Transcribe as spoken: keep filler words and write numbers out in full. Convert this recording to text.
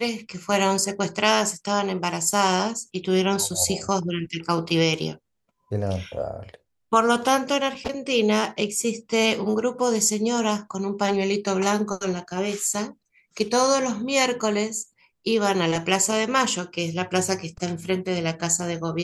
mujeres que fueron secuestradas estaban embarazadas y tuvieron sus Oh, hijos durante el cautiverio. qué lamentable. Por lo tanto, en Argentina existe un grupo de señoras con un pañuelito blanco en la cabeza que todos los miércoles iban a la Plaza de Mayo, que es la plaza que está enfrente de la Casa de Gobierno